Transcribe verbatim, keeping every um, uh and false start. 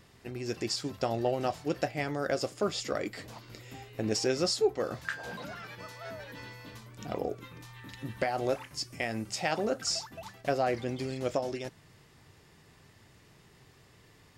It means that they swoop down low enough with the hammer as a first strike. And this is a swooper. I will battle it and tattle it, as I've been doing with all the...